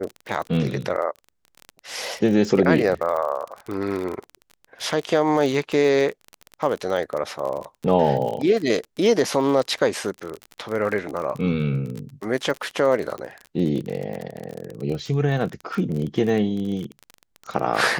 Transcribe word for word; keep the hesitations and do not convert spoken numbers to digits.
ピャーって入れたら、うん、全然それでいい。ありやな。うん。最近あんま家系食べてないからさ、家で、家でそんな近いスープ食べられるなら、うん、めちゃくちゃありだね。いいね。吉村屋なんて食いに行けないから、